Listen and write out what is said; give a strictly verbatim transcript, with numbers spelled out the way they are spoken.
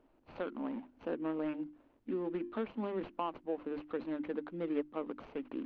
"Certainly," said Merlin. "You will be personally responsible for this prisoner to the Committee of Public Safety.